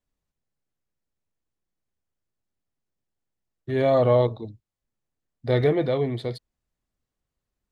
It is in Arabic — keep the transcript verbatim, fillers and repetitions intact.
يا راجل، ده جامد قوي المسلسل.